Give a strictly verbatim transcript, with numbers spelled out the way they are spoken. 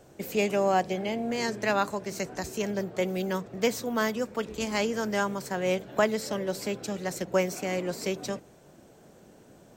Prefiero atenerme al trabajo que se está haciendo en términos de sumarios, porque es ahí donde vamos a ver cuáles son los hechos, la secuencia de los hechos.